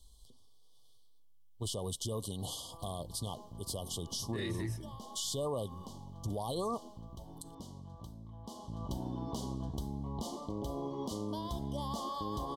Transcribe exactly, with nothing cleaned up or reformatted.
Wish I was joking. Uh, it's not. It's actually true. Sarah Dwyer. My God.